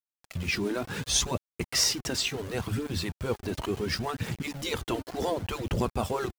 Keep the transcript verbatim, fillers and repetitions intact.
Il jouait soit excitation nerveuse et peur d'être rejoint, ils dirent en courant deux ou trois paroles